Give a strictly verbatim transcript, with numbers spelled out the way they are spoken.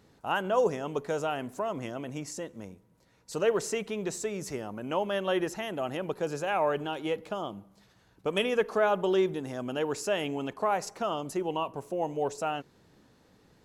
I know him because I am from him, and he sent me." So they were seeking to seize him, and no man laid his hand on him because his hour had not yet come. But many of the crowd believed in him, and they were saying, "When the Christ comes, he will not perform more signs."